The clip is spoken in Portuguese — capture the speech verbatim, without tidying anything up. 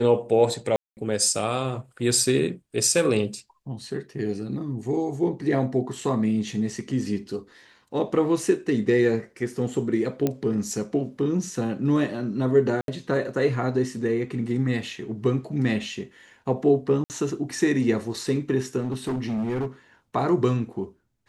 menor porte para começar, ia ser excelente. Com certeza. Não, vou, vou ampliar um pouco sua mente nesse quesito. Ó, para você ter ideia, questão sobre a poupança. A poupança não é, na verdade, tá, tá errado essa ideia que ninguém mexe. O banco mexe. A poupança, o que seria? Você emprestando o seu dinheiro para o banco.